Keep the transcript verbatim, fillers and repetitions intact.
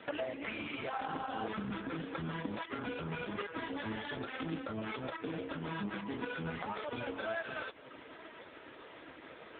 alegría.